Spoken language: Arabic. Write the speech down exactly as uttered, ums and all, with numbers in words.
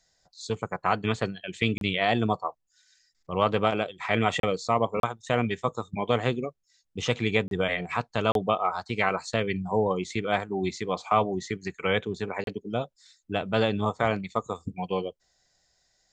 تصرف لك هتعدي مثلا ألفين جنيه اقل مطعم. فالوضع بقى لا، الحياه المعيشيه بقت صعبه، فالواحد فعلا بيفكر في موضوع الهجره بشكل جدي بقى. يعني حتى لو بقى هتيجي على حساب ان هو يسيب اهله ويسيب اصحابه ويسيب ذكرياته ويسيب الحاجات دي كلها، لا، بدأ ان هو فعلا يفكر في الموضوع ده.